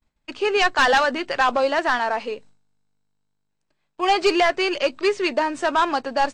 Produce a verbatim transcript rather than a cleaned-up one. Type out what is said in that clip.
देखील या कालावधीत राबविला जाणार आहे। पुणे जिल्ह्यातील एकवीस विधानसभा मतदार